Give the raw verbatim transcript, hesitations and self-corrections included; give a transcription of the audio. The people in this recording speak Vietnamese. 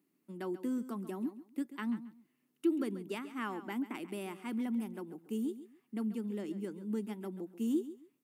đầu tư con giống, thức ăn. Trung bình giá hào bán tại bè hai mươi lăm nghìn đồng một ký, nông dân lợi nhuận mười nghìn đồng một ký.